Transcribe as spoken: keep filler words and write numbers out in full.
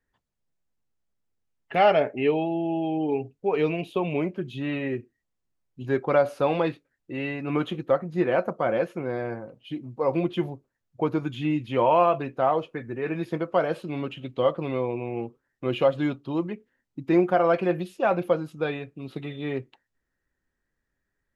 Cara, eu, pô, eu não sou muito de, de decoração, mas e no meu TikTok direto aparece, né? Ti- Por algum motivo, conteúdo de, de obra e tal, os pedreiros, ele sempre aparece no meu TikTok, no meu, no, no meu short do YouTube. E tem um cara lá que ele é viciado em fazer isso daí. Não sei o que, que-